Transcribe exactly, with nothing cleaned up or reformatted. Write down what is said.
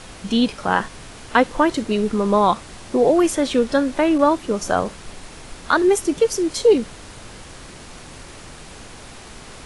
Indeed, Claire, I quite agree with mamma, who always says you have done very well for yourself. And Mister Gibson too.